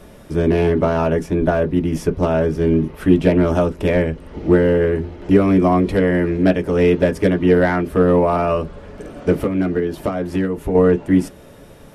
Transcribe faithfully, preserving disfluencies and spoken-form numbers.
And antibiotics and diabetes supplies and free general health care. We're the only long-term medical aid that's going to be around for a while. The phone number is five zero four three